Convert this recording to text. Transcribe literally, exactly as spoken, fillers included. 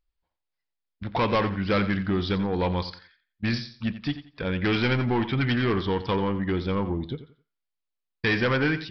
Bu kadar güzel bir gözleme olamaz. Biz gittik, yani gözlemenin boyutunu biliyoruz, ortalama bir gözleme boyutu. Teyzeme dedi ki,